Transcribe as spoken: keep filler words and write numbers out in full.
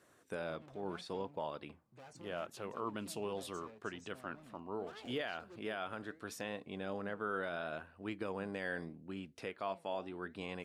the poor soil quality. Yeah, so urban soils are pretty different from rural soils. Yeah, yeah, one hundred percent. You know, whenever uh, we go in there and we take off all the organic